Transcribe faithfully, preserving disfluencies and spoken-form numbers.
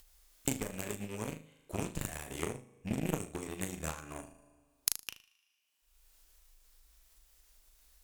igana rimwe kuruta yayo ni mirongo ine na ithano.